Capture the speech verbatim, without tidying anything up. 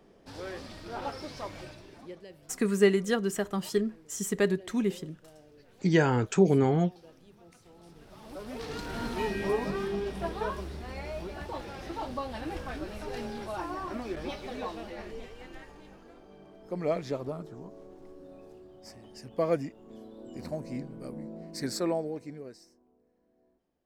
Ce que vous allez dire de certains films, si c'est pas de tous les films. Il y a un tournant. Comme là, le jardin, tu vois. C'est, c'est le paradis. T'es tranquille, bah oui. C'est le seul endroit qui nous reste.